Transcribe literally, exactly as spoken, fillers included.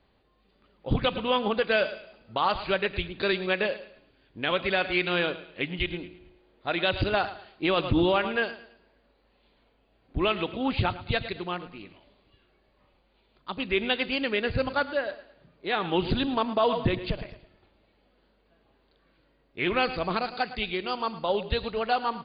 ඔහුට පුළුවන් හොඳට බාස් වැඩ ටින්කරින් වැඩ නැවතිලා තියෙන ඔය එන්ජින් හරි ගස්සලා ඒවා දුවවන්න පුළුවන් ලොකු ශක්තියක් එතුමාට තියෙනවා. අපි දෙන්නගේ තියෙන වෙනස මොකද්ද? එයා මුස්ලිම් මම බෞද්ධ එච්චරයි. ඒ වුණා සමහරක් කට්ටිය කියනවා මම බෞද්ධයෙකුට වඩා මම